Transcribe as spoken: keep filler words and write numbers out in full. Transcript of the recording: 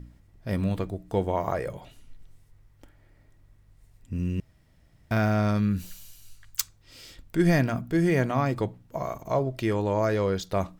Ei muuta kuin kovaa ajoa. Ähm, pyhien, pyhien aiko, aukioloajoista